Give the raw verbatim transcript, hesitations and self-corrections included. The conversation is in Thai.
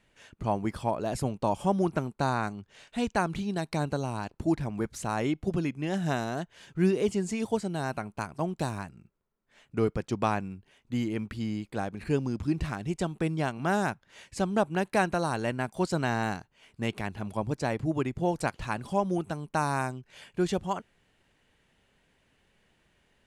พร้อมวิเคราะห์และส่งต่อข้อมูลต่างๆให้ตามที่นักการตลาดผู้ทำเว็บไซต์ผู้ผลิตเนื้อหาหรือเอเจนซี่โฆษณาต่างๆต้องการโดยปัจจุบัน ดี เอ็ม พี กลายเป็นเครื่องมือพื้นฐานที่จำเป็นอย่างมากสำหรับนักการตลาดและนักโฆษณาในการทำความเข้าใจผู้บริโภคจากฐานข้อมูลต่างๆโดยเฉพาะ